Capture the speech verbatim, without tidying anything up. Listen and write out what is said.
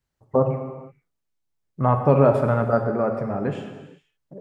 مضطر. أنا هضطر أقفل أنا بقى دلوقتي، معلش.